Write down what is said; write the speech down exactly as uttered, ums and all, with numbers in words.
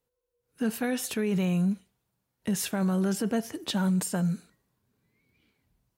The first reading is from Elizabeth Johnson.